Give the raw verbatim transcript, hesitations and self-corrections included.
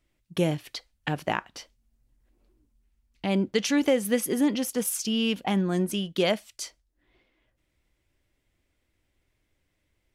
gift of that. And the truth is, this isn't just a Steve and Lindsay gift.